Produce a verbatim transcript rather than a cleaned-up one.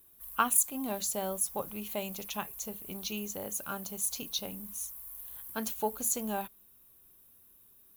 asking ourselves what we find attractive in Jesus and his teachings, and focusing our